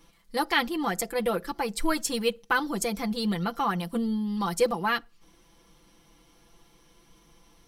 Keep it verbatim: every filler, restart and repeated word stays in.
แล้วการที่หมอจะกระโดดเข้าไปช่วยชีวิตปั๊มหัวใจทันทีเหมือนเมื่อก่อนเนี่ยคุณหมอเจ๊บอกว่า